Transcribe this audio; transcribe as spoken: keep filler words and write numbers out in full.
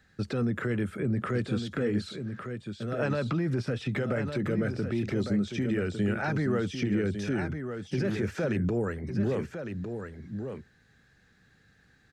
It's done the creative in the creative space, in the creative space, and, and I believe this actually go back to go back to the Beatles and the studios. You know, Abbey Road Studio Two is actually a fairly boring room. Fairly boring room.